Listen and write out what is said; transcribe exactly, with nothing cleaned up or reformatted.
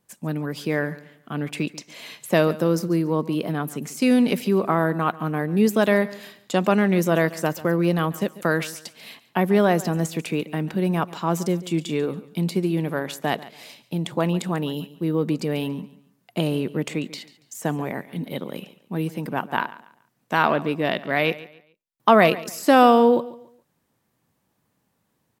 when we're here on retreat. So those we will be announcing soon. If you are not on our newsletter, jump on our newsletter because that's where we announce it first. I realized on this retreat, I'm putting out positive juju into the universe that in twenty twenty, we will be doing a retreat somewhere in Italy. What do you think about that? That would be good, right? All right, so